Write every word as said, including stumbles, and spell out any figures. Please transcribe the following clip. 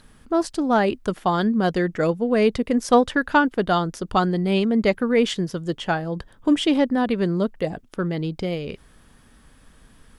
Most delight, the fond mother drove away to consult her confidants upon the name and decorations of the child, whom she had not even looked at for many days.